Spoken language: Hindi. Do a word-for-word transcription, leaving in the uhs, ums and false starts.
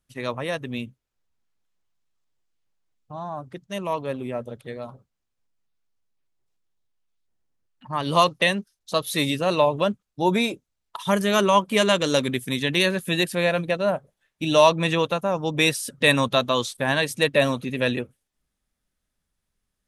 रखेगा भाई आदमी। हाँ, कितने लॉग वैल्यू याद रखेगा। हाँ, लॉग टेन सबसे इजी था। लॉग वन वो भी हर जगह लॉग की अलग अलग डिफिनेशन, ठीक है। जैसे फिजिक्स वगैरह में क्या था कि लॉग में जो होता था वो बेस टेन होता था उसका, है ना, इसलिए टेन होती थी वैल्यू।